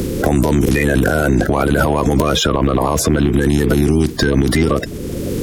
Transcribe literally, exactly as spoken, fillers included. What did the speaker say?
تنضم إلينا الآن وعلى الهواء مباشرة من العاصمة اللبنانية بيروت مديرة